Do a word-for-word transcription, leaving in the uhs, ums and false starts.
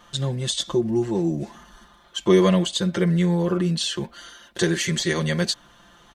Znou městskou mluvou, spojovanou s centrem New Orleansu, především s jeho německým.